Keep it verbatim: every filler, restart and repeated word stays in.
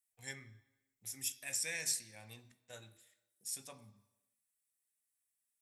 مهم بس مش اساسي. يعني انت ال- السيت اب